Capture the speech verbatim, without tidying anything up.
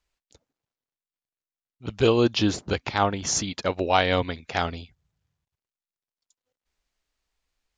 The village is the county seat of Wyoming County.